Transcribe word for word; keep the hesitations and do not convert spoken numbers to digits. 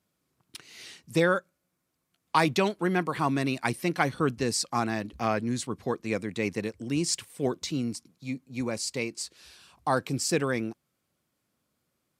There, I don't remember how many. I think I heard this on a uh, news report the other day that at least fourteen U- U.S. states are considering